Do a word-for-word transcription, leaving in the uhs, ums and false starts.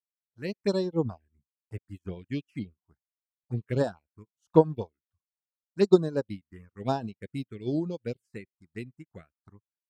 Lettera ai Romani, episodio cinque. Un creato sconvolto. Leggo nella Bibbia, in Romani capitolo uno, versetti ventiquattro